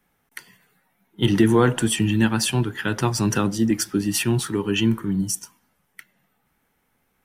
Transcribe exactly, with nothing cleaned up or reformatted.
Il dévoile toute une génération de créateurs interdits d'exposition sous le régime communiste.